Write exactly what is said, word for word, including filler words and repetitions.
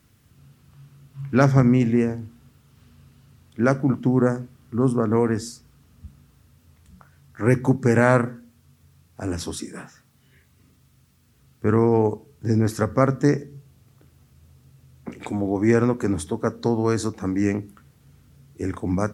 la familia, la cultura, los valores, recuperar a la sociedad. Pero de nuestra parte, como gobierno, que nos toca todo eso también, el combate